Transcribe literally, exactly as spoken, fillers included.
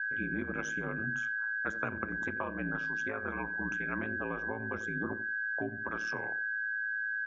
i vibracions estan principalment associades al funcionament de les bombes i grup compressor.